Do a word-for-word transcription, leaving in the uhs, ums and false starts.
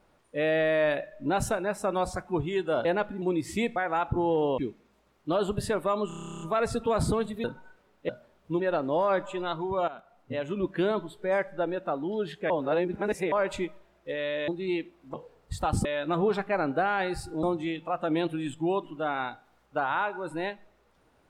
É, nessa, nessa nossa corrida, é na município, vai lá para o... Nós observamos várias situações de vida. É, no Meira Norte, na rua é, Júlio Campos, perto da Metalúrgica, na Norte, é, onde está, é, na rua Jacarandás, onde tratamento de esgoto da, da águas, né?